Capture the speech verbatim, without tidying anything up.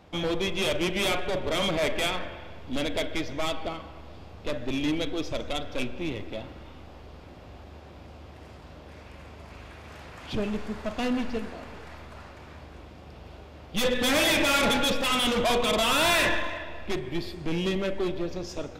मोदी जी अभी भी आपको भ्रम है क्या? मैंने कहा किस बात का? क्या दिल्ली में कोई सरकार चलती है क्या? चलिए कुछ पता ही नहीं चल रहा। ये पहली बार हिंदुस्तान अनुभव कर रहा है कि दिल्ली में कोई जैसे सरकार